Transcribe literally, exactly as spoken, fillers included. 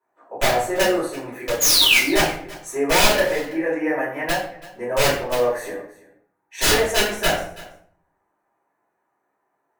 o para hacer algo significativo en su vida, se va a arrepentir el día de mañana de no haber tomado acción. Ya les avisás.